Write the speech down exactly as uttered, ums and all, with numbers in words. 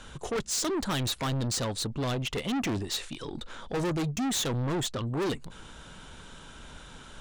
Courts sometimes find themselves obliged to enter this field, although they do so most unwillingly.